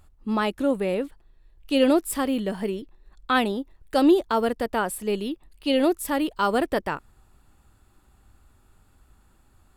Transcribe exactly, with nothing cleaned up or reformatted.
Microwave, किरणोत्सारी लहरी आणि कमी आवर्तता असलेली किरणोत्सारी आवर्तता.